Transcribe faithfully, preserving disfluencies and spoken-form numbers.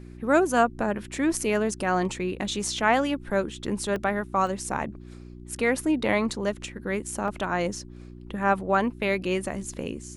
He rose up out of true sailor's gallantry as she shyly approached and stood by her father's side, scarcely daring to lift her great soft eyes to have one fair gaze at his face.